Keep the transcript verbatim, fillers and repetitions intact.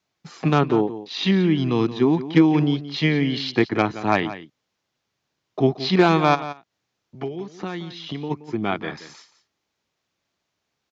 など周囲の状況に注意してください。こちらは防災下妻です。